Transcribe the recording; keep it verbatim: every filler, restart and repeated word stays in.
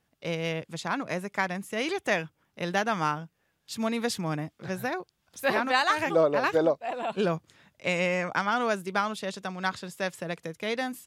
ושאלנו איזה קדנס יעיל יותר. אלדד אמר, שמונים ושמונה, וזהו. והלכנו. לא, לא, זה לא. לא. אמרנו, אז דיברנו שיש את המונח של Self-Selected Cadence,